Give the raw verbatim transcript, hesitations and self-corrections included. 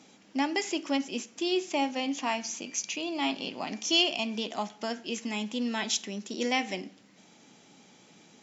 Number sequence is T seven five six three nine eight one K and date of birth is nineteen March twenty eleven